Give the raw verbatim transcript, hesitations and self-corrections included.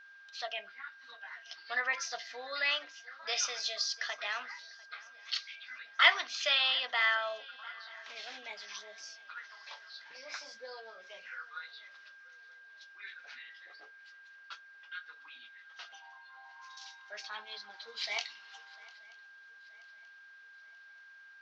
Second, whenever it's the full length, this is just cut down. I would say about, here, let me measure this. This is really, really big. First time using my tool set.